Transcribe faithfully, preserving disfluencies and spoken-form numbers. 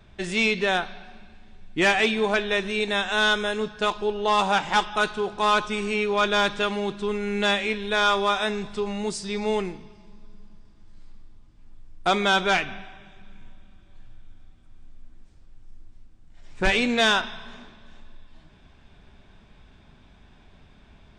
مزيدا. يا أيها الذين آمنوا اتقوا الله حق تقاته ولا تموتن إلا وأنتم مسلمون. أما بعد، فإن